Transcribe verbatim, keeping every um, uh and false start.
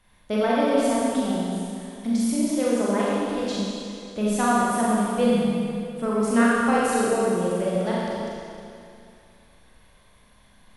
They lighted their seven candles, and as soon as there was a light in the kitchen, they saw that someone had been there, for it was not quite so orderly as they had left it.